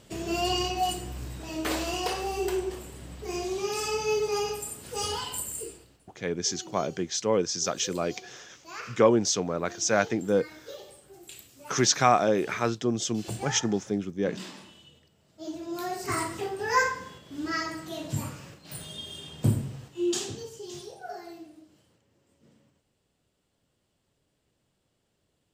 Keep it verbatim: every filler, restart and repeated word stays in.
Okay, this is quite a big story. This is actually like going somewhere. Like I say, I think that Chris Carter has done some questionable things with the X.